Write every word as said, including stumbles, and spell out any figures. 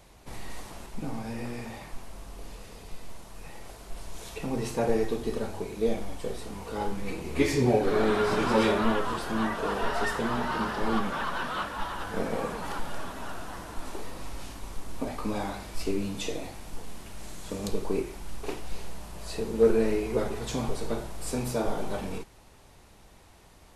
No, eh... cerchiamo di stare tutti tranquilli, eh? Cioè siamo calmi. Chi si muove? Eh, si muoviamo giustamente, sistemati, calmi. Eh... Vabbè, come si evince, sono venuto qui. Se vorrei, guardi, facciamo una cosa, senza darmi